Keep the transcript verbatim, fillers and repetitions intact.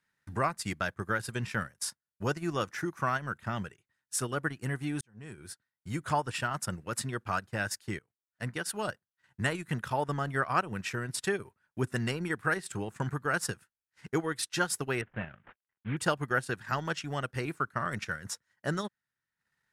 Brought to you by Progressive Insurance. Whether you love true crime or comedy, celebrity interviews or news, you call the shots on what's in your podcast queue. And guess what? Now you can call them on your auto insurance too with the Name Your Price tool from Progressive. It works just the way it sounds. You tell Progressive how much you want to pay for car insurance, and they'll